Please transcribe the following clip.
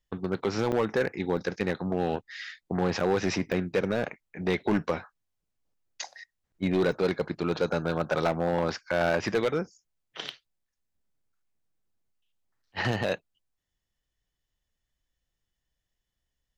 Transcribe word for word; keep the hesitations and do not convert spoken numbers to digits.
un montón de cosas a Walter y Walter tenía como, como esa vocecita interna de culpa y dura todo el capítulo tratando de matar a la mosca. ¿Sí te acuerdas?